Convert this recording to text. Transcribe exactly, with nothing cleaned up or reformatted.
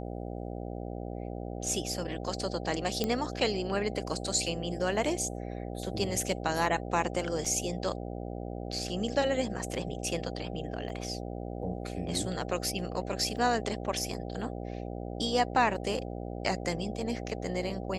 Sí, sobre el costo total. Imaginemos que el inmueble te costó cien mil dólares. Tú tienes que pagar aparte algo de cien mil dólares más tres mil, ciento tres mil dólares. Okay. Es un aproxim aproximado del tres por ciento, ¿no? Y aparte, también tienes que tener en cuenta